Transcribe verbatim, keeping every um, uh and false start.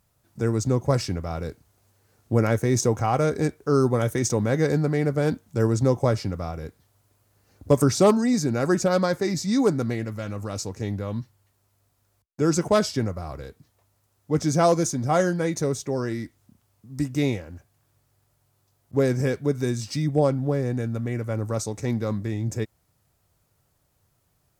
There was no question about it. When I faced Okada, or when I faced Omega in the main event, there was no question about it. But for some reason, every time I face you in the main event of Wrestle Kingdom, there's a question about it. Which is how this entire Naito story began. With it, with his G one win and the main event of Wrestle Kingdom being taken.